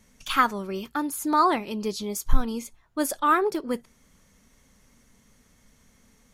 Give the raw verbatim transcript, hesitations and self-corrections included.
Cavalry on smaller indigenous ponies was armed with